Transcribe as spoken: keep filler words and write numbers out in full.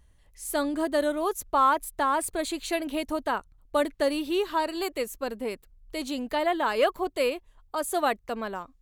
संघ दररोज पाच तास प्रशिक्षण घेत होता, पण तरीही हारले ते स्पर्धेत. ते जिंकायला लायक होते असं वाटतं मला.